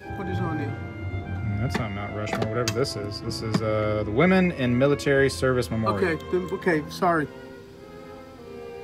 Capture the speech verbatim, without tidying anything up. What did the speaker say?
What is on there? That's not Mount Rushmore, whatever this is. This is uh, the Women in Military Service Memorial. Okay, okay, sorry.